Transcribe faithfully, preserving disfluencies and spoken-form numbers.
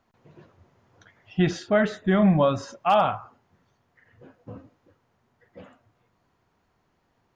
His first film was Ah!